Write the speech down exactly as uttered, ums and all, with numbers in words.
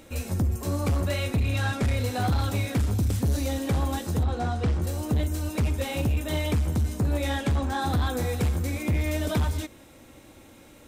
Ooh, baby, I really love you. Do you know what your love is doing to me, baby? Do you know how I really feel about you?